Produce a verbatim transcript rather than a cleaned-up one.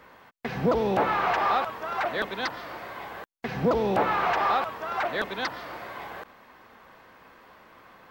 Up. Near the net. Up. Near the net.